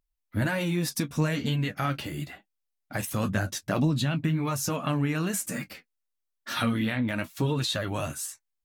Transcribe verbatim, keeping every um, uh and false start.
When I used to play in the arcade, I thought that double jumping was so unrealistic. How young and foolish I was.